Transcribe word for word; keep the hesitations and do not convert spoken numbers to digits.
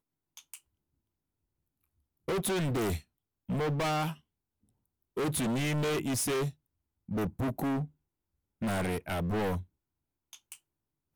Otu nde mụbaa otu n'ime ise bụ puku narị abụọ.